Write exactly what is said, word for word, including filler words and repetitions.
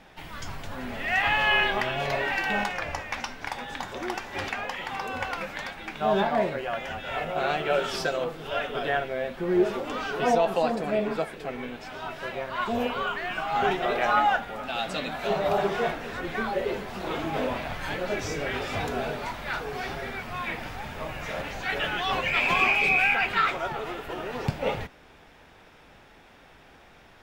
No, no, uh, he got sent off. We're down in the end. He's off for like twenty. He's off for twenty minutes. Nah, it's only film.